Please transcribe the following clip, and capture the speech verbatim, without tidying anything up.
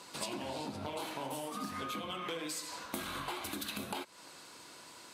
The drum and bass.